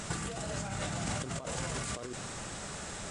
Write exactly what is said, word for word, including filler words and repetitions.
tempat baru.